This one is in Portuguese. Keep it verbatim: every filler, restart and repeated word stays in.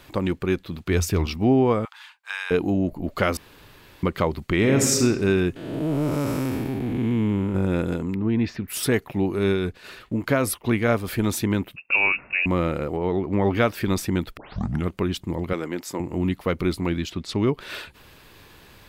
António Preto do P S de Lisboa, o, o caso Macau do P S. No início do século, um caso que ligava financiamento, uma, um alegado financiamento, melhor por isto, alegadamente, são, o único que vai preso no meio disto tudo sou eu.